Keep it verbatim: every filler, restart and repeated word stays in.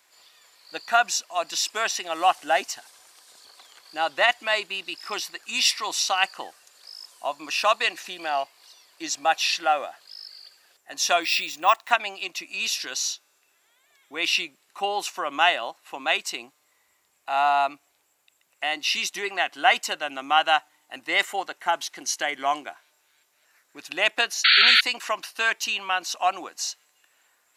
the cubs are dispersing a lot later. Now that may be because the estrous cycle of Mashobian female is much slower. And so she's not coming into estrus where she calls for a male for mating. Um, and she's doing that later than the mother, and therefore the cubs can stay longer. With leopards, anything from thirteen months onwards,